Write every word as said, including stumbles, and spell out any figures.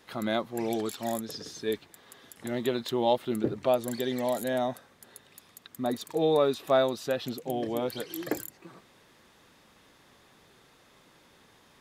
come out for it all the time. This is sick. You don't get it too often, but the buzz I'm getting right now makes all those failed sessions all worth it.